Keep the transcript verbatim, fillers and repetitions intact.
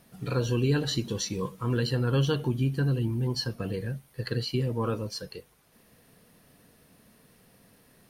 Resolia la situació amb la generosa collita de la immensa palera que creixia vora del sequer.